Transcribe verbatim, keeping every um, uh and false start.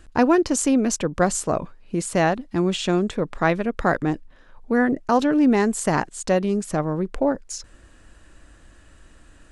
"I want to see Mister Breslow," he said, and was shown to a private apartment where an elderly man sat studying several reports.